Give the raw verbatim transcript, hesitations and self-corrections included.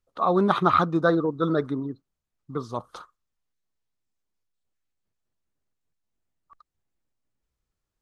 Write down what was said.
او ان احنا حد ده يرد لنا الجميل. بالظبط.